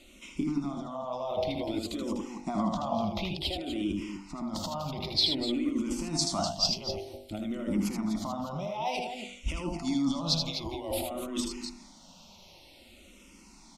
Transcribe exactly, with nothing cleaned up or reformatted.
Even though there are a lot of people that still have a problem. Pete Kennedy from the Farm to Consumer Legal Defense Fund here on the American Family Farmer. May I help you, those of you who are farmers,